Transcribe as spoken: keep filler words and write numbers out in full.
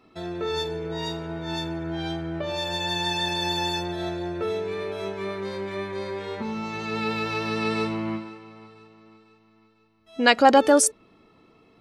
Nakladatelství